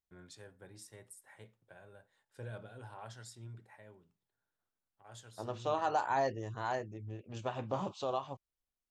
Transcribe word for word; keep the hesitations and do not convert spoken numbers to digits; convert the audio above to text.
انا شايف باريس هي تستحق، بقى لها فرقة بقى لها عشر سنين بتحاول. عشر انا سنين بصراحة لا، يعني. عادي عادي، م- مش بحبها بصراحة.